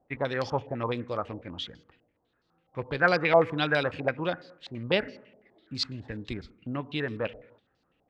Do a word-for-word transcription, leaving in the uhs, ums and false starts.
Chica de ojos que no ven, corazón que no siente. Cospedal ha llegado al final de la legislatura sin ver y sin sentir. No quieren ver.